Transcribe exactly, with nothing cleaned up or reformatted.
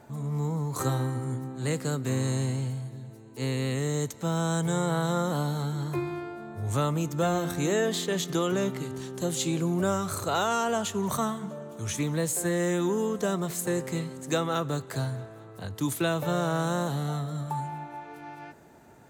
הוא מוכן לקבל את פניו, ובמטבח יש אש דולקת, תבשיל הונח על השולחן, יושבים לסעודה מפסקת, גם אבא כאן עטוף לבן.